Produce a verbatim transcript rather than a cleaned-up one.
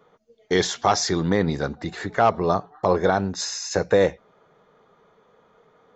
És fàcilment identificable pel gran setè.